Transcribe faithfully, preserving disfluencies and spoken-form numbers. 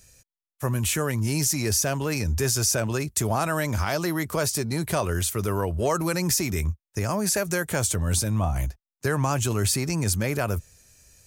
From ensuring easy assembly and disassembly to honoring highly requested new colors for their award-winning seating, they always have their customers in mind. Their modular seating is made out of